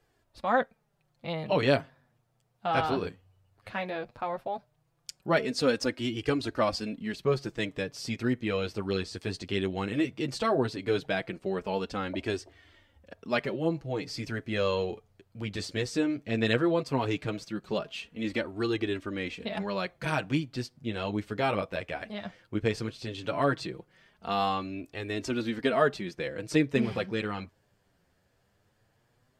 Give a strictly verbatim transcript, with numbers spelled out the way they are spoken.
smart and... Oh, yeah. Uh, Absolutely. Kind of powerful. Right, and so it's like he, he comes across, and you're supposed to think that C three P O is the really sophisticated one. And it, in Star Wars, it goes back and forth all the time because, like, at one point, C three P O, we dismiss him, and then every once in a while he comes through clutch, and he's got really good information. Yeah. And we're like, God, we just, you know, we forgot about that guy. Yeah. We pay so much attention to R two. Um, and then sometimes we forget R two's there. And same thing with, like, later on.